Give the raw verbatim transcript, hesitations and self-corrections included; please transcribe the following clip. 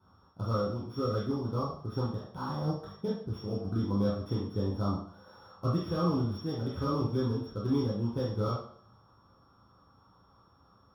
Altså, nu sidder regionen og gør, for eksempel, der, der er jo kæmpe store problemer med at få tingene til at hænge sammen. Og det kræver nogle investeringer, det kræver nogle flere mennesker, og det mener jeg, at den kan gøre.